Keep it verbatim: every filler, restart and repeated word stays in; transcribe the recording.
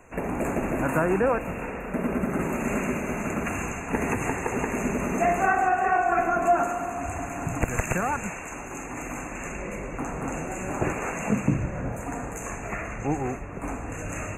That's how you do it. Good shot. Ooh, ooh.